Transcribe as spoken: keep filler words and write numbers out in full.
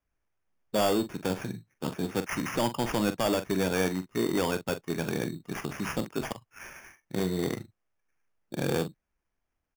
Ah oui, tout à fait. Tout à fait. En fait, si, si on ne consommait pas la télé-réalité, il n'y aurait pas de télé-réalité. C'est aussi simple que ça. Et euh,